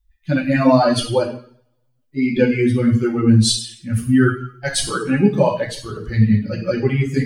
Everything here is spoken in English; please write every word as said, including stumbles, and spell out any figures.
kind of analyze what A E W is going for their women's, you know, from your expert, and I will call it expert opinion. Like, like, what do you think